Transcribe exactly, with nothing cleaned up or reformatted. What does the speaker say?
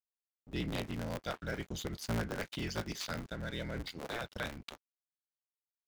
Degna di nota la ricostruzione della chiesa di Santa Maria Maggiore a Trento.